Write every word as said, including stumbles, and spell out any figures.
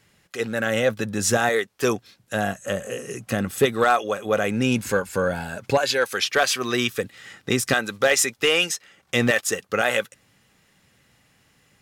and then I have the desire to uh, uh, kind of figure out what, what I need for, for uh, pleasure, for stress relief, and these kinds of basic things, and that's it. But I have